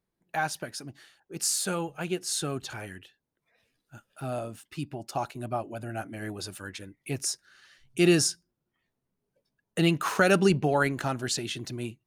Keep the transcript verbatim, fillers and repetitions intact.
aspects. I mean, it's so I get so tired uh, of people talking about whether or not Mary was a virgin. It's it is an incredibly boring conversation to me.